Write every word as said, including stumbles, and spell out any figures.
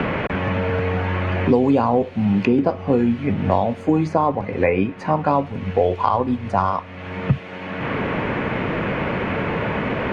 老友唔記得去元朗灰沙圍里參加緩步跑練習